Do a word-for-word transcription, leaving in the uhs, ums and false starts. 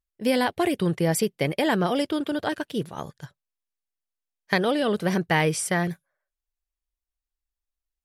Vielä pari tuntia sitten elämä oli tuntunut aika kivalta. Hän oli ollut vähän päissään.